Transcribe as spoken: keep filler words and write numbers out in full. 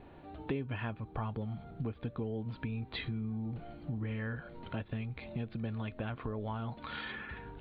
they have a problem with the golds being too rare, I think. It's been like that for a while.